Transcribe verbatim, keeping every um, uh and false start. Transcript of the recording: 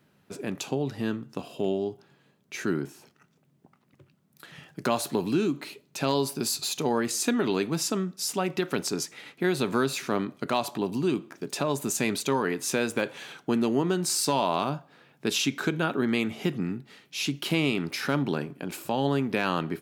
and told him the whole truth. The Gospel of Luke tells this story similarly with some slight differences. Here's a verse from the Gospel of Luke that tells the same story. It says that when the woman saw that she could not remain hidden, she came trembling and falling down before